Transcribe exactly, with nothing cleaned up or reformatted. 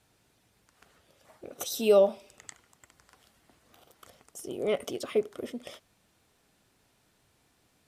Heal. Let's see, we're gonna have to use a hyper potion.